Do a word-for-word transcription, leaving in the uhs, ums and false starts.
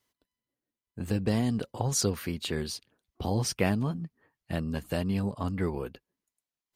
The band also features Paul Scanlon and Nathaniel Underwood.